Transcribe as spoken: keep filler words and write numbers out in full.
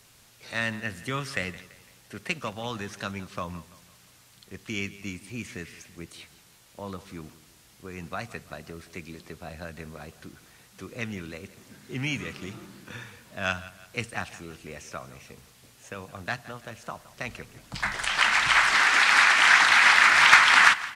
And as Joe said, to think of all this coming from the PhD thesis, which all of you were invited by Joe Stiglitz, if I heard him right, to, to emulate immediately, uh, it's absolutely astonishing. So on that note, I stop. Thank you.